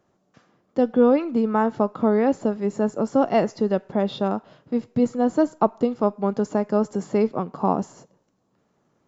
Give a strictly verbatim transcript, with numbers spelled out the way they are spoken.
the growing demand for courier services also adds to the pressure with businesses opting for motorcycles to save on cost